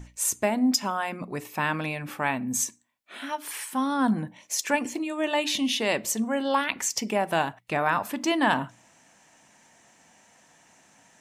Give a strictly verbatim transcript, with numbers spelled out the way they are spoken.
Spend time with family and friends. Have fun. Strengthen your relationships and relax together. Go out for dinner.